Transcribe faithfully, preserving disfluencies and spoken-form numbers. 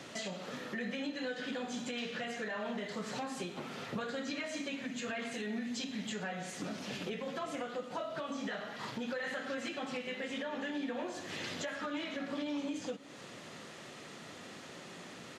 Le déni de notre identité est presque la honte d'être français. Votre diversité culturelle, c'est le multiculturalisme. Et pourtant, c'est votre propre candidat, Nicolas Sarkozy, quand il était président en deux mille onze, qui a reconnu que le Premier ministre